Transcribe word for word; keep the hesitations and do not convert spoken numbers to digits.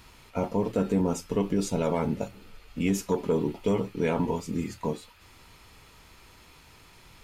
Aporta temas propios a la banda y es coproductor de ambos discos.